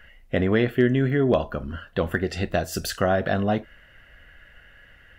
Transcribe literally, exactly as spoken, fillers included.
Anyway, if you're new here, welcome. Don't forget to hit that subscribe and like.